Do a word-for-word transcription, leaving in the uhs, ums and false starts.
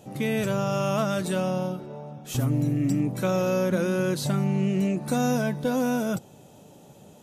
के राजा शंकर संकट